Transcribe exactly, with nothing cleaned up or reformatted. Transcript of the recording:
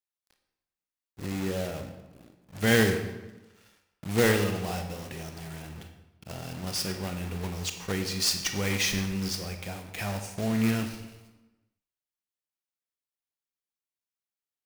The uh, very, very little liability on their end, uh, unless they run into one of those crazy situations like out in California.